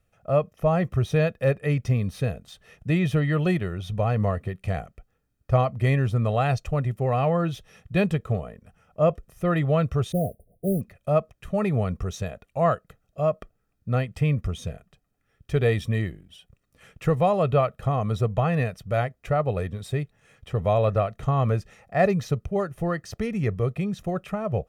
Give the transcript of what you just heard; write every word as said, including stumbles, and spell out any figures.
up five percent at eighteen cents. These are your leaders by market cap. Top gainers in the last twenty-four hours, DentaCoin, up thirty-one percent. Inc, up twenty-one percent. Arc, up nineteen percent. Today's news. Travala dot com is a Binance-backed travel agency. Travala dot com is adding support for Expedia bookings for travel.